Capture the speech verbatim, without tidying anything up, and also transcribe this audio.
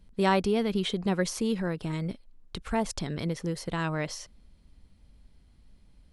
The idea that he should never see her again depressed him in his lucid hours.